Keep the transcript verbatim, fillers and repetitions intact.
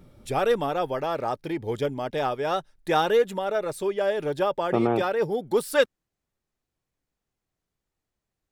જ્યારે મારા વડા રાત્રિભોજન માટે આવ્યા ત્યારે જ મારા રસોઈયાએ રજા પાડી ત્યારે હું ગુસ્સે